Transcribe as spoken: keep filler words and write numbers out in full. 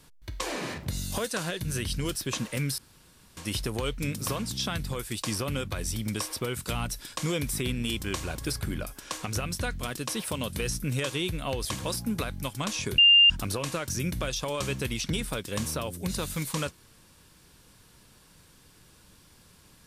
Heute halten sich nur zwischen Ems dichte Wolken, sonst scheint häufig die Sonne bei sieben bis zwölf Grad. Nur im zehn Nebel bleibt es kühler. Am Samstag breitet sich von Nordwesten her Regen aus. Südosten bleibt noch mal schön. Am Sonntag sinkt bei Schauerwetter die Schneefallgrenze auf unter fünfhundert.